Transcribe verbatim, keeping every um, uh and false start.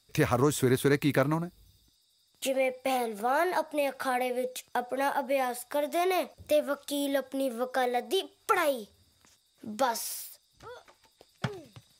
थे हर रोज सवेरे सवेरे की करना उन्हें? जिवें पहलवान अपने अखाड़े विच अपना अभ्यास करदे ने ते वकील अपनी वकालत दी पढ़ाई। बस